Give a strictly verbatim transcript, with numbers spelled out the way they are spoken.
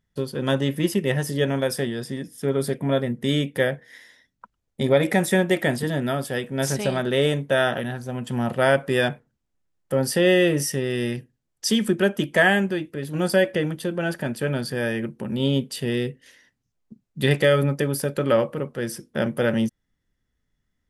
Entonces es más difícil y esa sí ya no la sé. Yo sí solo sé como la lentica. Igual hay canciones de canciones, ¿no? O sea, hay una salsa más Sí. lenta, hay una salsa mucho más rápida. Entonces, eh, sí, fui practicando y pues uno sabe que hay muchas buenas canciones, o sea, de Grupo Nietzsche. Yo sé que a vos no te gusta otro lado, pero pues ah, para mí